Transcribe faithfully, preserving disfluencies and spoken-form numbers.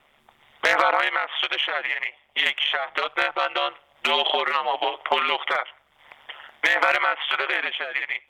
محورهای مسعود شریانی: یک، شهداد نهبندان. دو، خرم آباد، پل لختر. محور مسعود غیر شریانی: